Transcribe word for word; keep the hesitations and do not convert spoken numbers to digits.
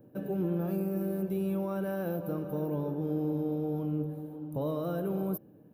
لكم عندي ولا تقربون. قالوا